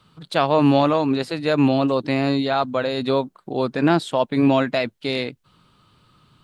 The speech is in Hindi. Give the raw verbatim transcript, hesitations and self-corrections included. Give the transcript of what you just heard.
चाहो मॉल हो, जैसे जब मॉल होते हैं या बड़े जो वो होते हैं ना शॉपिंग मॉल टाइप के,